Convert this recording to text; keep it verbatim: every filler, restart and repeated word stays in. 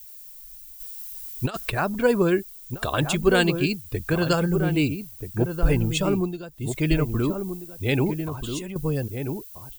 నా cab driver కాంచీపురానికి దగ్గర దారిలో నుండి ముప్పై నిమిషాల ముందుగా తీసుకెళ్లినప్పుడు నేను ఆశ్చర్యపోయాను. నేను